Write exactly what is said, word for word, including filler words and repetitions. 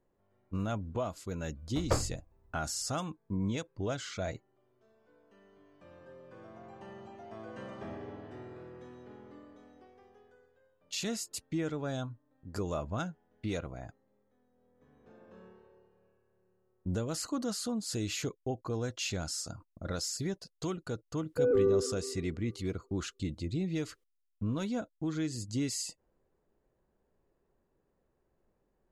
На бафы надейся, а сам не плашай. Часть первая, глава первая. До восхода солнца еще около часа. Рассвет только-только принялся серебрить верхушки деревьев, но я уже здесь.